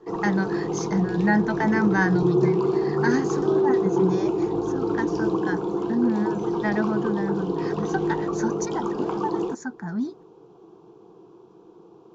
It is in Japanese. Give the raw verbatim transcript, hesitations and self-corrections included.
あの、しあの、なんとかナンバーのみたいな。ああ、そうなんですね。そっかそっか。うんうん。なるほどなるほど。あ、そっか、そっちだ。英語だとそっか、ウィ